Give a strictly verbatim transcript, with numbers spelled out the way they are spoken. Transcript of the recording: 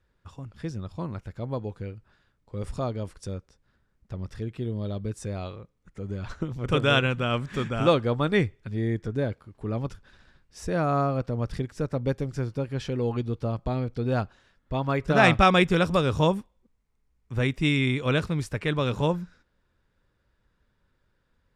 נכון. אחי, זה נכון, אתה קם בבוקר, כואב לך אגב קצת, אתה מתחיל כאילו לאבד שיער, אתה יודע. תודה, נדב, תודה. לא, גם אני, אני, אתה יודע, כולם מתחיל... שיער, אתה מתחיל קצת, הבטן קצת יותר קשה להוריד אותה, פעם, אתה יודע, פעם היית... אתה יודע, אם פעם הייתי הולך ברחוב, והייתי הולך ומסתכל ברחוב,